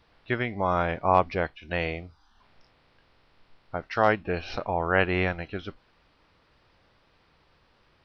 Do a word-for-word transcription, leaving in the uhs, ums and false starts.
giving my object a name. I've tried this already and it gives a